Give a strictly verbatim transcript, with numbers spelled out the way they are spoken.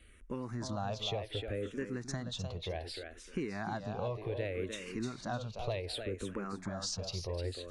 All his life, Joffre paid little attention to dress. Here, at the awkward age, he looked out of place with the well-dressed city boys.